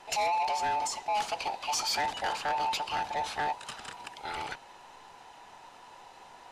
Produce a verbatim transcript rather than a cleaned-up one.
Two design a significant piece of software for electric capital for uh,